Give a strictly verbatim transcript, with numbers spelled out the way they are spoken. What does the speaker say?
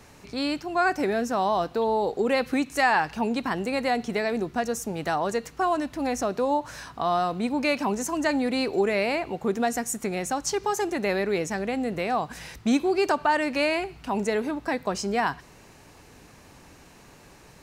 이 통과가 되면서 또 올해 V자 경기 반등에 대한 기대감이 높아졌습니다. 어제 특파원을 통해서도 어, 미국의 경제 성장률이 올해 뭐 골드만삭스 등에서 칠 퍼센트 내외로 예상을 했는데요. 미국이 더 빠르게 경제를 회복할 것이냐,